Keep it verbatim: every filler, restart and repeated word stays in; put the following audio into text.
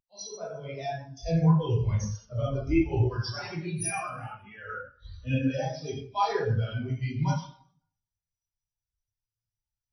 Also, by the way, add ten more bullet points about the people who are dragging me down around here. And if they actually fired them, we'd be much